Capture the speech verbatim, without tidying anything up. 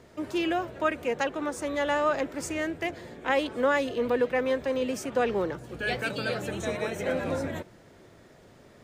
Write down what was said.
Tranquilos porque, tal como ha señalado el presidente, hay, no hay involucramiento en ilícito alguno. ¿Usted descarta la persecución política?